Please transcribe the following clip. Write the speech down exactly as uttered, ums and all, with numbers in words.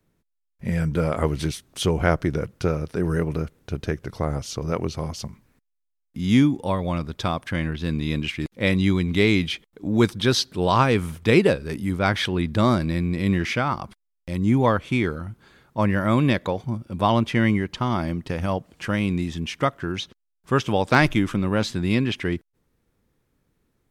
And uh, I was just so happy that uh, they were able to, to take the class. So that was awesome. You are one of the top trainers in the industry, and you engage with just live data that you've actually done in, in your shop. And you are here on your own nickel, volunteering your time to help train these instructors. First of all, thank you from the rest of the industry.